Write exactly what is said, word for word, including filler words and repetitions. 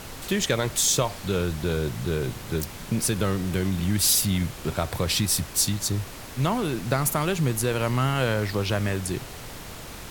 jusqu'à temps que tu sortes de, de, de, de, de d'un, d'un milieu si rapproché, si petit, tu sais? Non, dans ce temps-là, je me disais vraiment, euh, je vais jamais le dire.